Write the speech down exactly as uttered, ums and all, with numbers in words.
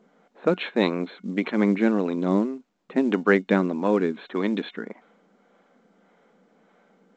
Such things, becoming generally known, tend to break down the motives to industry.